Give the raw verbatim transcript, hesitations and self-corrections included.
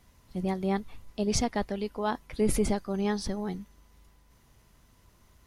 Erdialdean, Eliza Katolikoa krisi sakonean zegoen.